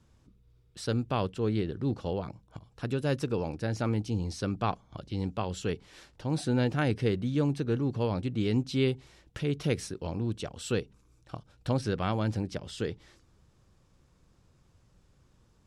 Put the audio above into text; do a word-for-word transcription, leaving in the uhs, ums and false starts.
申报作业的入口网，他就在这个网站上面进行申报，进行报税。同时呢，他也可以利用这个入口网去连接 Paytax 网络缴税，同时把它完成缴税。